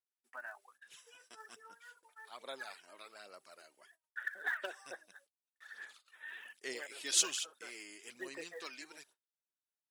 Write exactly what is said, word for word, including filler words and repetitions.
paraguas. ábrala, ábrala la paraguas. eh, bueno, Jesús, eh, el movimiento libre